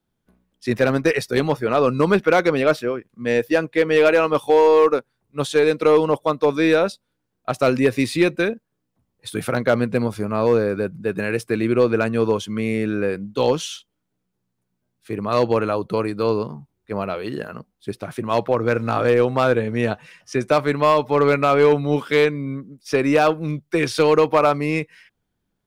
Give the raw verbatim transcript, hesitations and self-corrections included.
Sinceramente, estoy emocionado. No me esperaba que me llegase hoy. Me decían que me llegaría a lo mejor, no sé, dentro de unos cuantos días, hasta el diecisiete. Estoy francamente emocionado de, de, de tener este libro del año dos mil dos, firmado por el autor y todo. Qué maravilla, ¿no? Si está firmado por Bernabéu, madre mía. Si está firmado por Bernabéu Mugen, sería un tesoro para mí